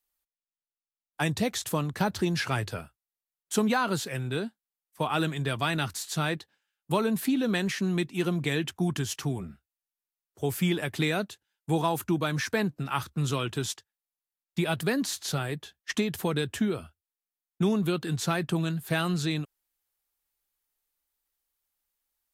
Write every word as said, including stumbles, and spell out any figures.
Ein Text von Katrin Schreiter. Zum Jahresende, vor allem in der Weihnachtszeit, wollen viele Menschen mit ihrem Geld Gutes tun. Profil erklärt, worauf du beim Spenden achten solltest. Die Adventszeit steht vor der Tür. Nun wird in Zeitungen, Fernsehen